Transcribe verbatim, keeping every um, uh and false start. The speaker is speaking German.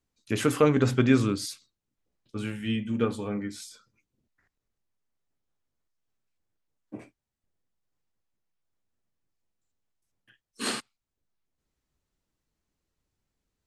Ja, ich würde fragen, wie das bei dir so ist. Also wie du da so rangehst.